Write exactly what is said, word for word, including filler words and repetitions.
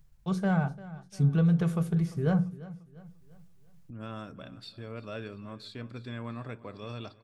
O sea, simplemente fue felicidad. Ah, bueno, eso sí es verdad. Yo no siempre tiene buenos recuerdos de las